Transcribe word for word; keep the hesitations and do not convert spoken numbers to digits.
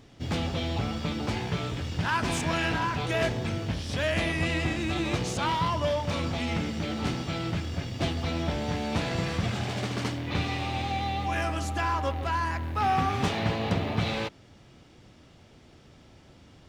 That's when I get shakes all over me. Quivers down the backbone.